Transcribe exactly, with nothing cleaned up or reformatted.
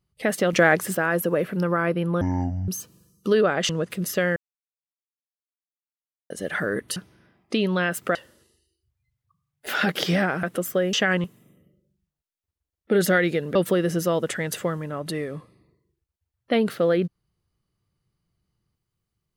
Castiel drags his eyes away from the writhing limbs, blue eyes with concern. Does it hurt? Dean last breath. Fuck yeah, breathlessly, shiny. But it's already getting... Hopefully this is all the transforming I'll do. Thankfully,